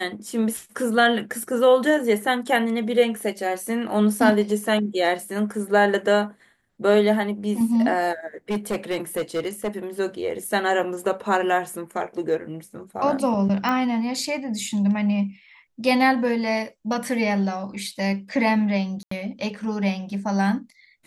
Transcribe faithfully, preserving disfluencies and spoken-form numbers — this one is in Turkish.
Şimdi biz kızlarla kız kız olacağız ya, sen kendine bir renk seçersin. Onu Hı sadece sen giyersin. Kızlarla da böyle hani hı. biz Hı. e, bir tek renk seçeriz. Hepimiz o giyeriz. Sen aramızda parlarsın, farklı görünürsün O da falan. olur. Aynen ya, şey de düşündüm hani genel böyle butter yellow, işte krem rengi, ekru rengi falan.